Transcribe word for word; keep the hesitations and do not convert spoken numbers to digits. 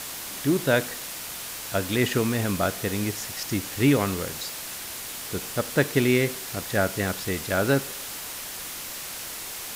To तक। अगले show में हम बात करेंगे सिक्सटी थ्री ऑनवर्ड्स। तो तब तक के लिए अब चाहते हैं आपसे इजाज़त।